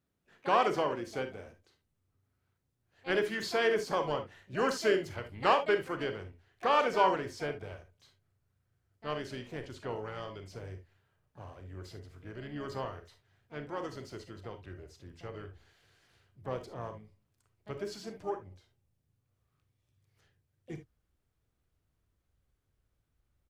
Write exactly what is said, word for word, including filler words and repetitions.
God has already said that. And if you say to someone, your sins have not been forgiven, God has already said that. Now, obviously, you can't just go around and say, ah, your sins are forgiven and yours aren't. And brothers and sisters, don't do this to each other. But, um, but this is important.